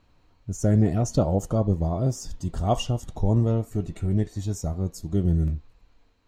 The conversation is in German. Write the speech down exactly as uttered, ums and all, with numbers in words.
Seine erste Aufgabe war es, die Grafschaft Cornwall für die königliche Sache zu gewinnen.